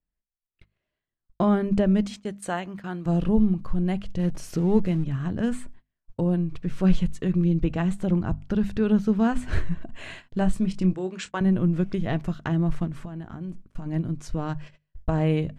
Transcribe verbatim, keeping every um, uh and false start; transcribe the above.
Und damit ich dir zeigen kann, warum Connected so genial ist, und bevor ich jetzt irgendwie in Begeisterung abdrifte oder sowas, lass mich den Bogen spannen und wirklich einfach einmal von vorne anfangen. Und zwar bei